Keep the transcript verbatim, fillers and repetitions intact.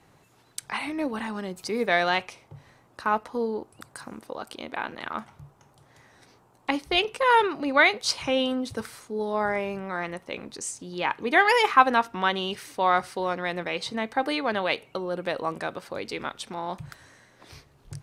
I don't know what I want to do though. Like, carpool, come for lucky in about an hour. I think um, we won't change the flooring or anything just yet. We don't really have enough money for a full-on renovation. I probably want to wait a little bit longer before we do much more.